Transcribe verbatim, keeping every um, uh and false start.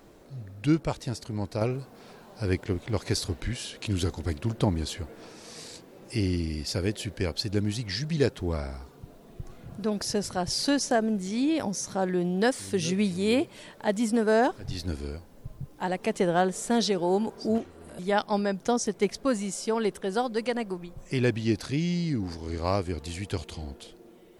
deux parties instrumentales avec l'orchestre Puce, qui nous accompagne tout le temps, bien sûr. Et ça va être superbe. C'est de la musique jubilatoire. Donc ce sera ce samedi, on sera le neuf juillet à dix-neuf heures. À dix-neuf heures. À la cathédrale Saint-Jérôme, où il y a en même temps cette exposition Les Trésors de Ganagobi. Et la billetterie ouvrira vers dix-huit heures trente.